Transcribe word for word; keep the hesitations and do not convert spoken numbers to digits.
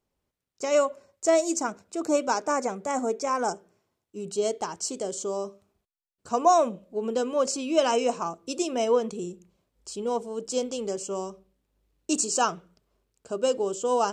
加油，再一场就可以把大奖带回家了。雨杰打气地说。Come on， 我们的默契越来越好，一定没问题。奇诺夫坚定地说。一起上。可贝果说完，